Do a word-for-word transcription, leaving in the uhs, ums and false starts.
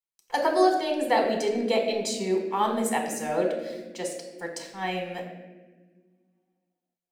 A couple of things that we didn't get into on this episode, just for time